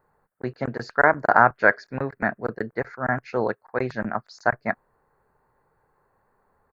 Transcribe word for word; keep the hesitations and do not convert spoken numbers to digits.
We can describe the object's movement with the differential equation of secant.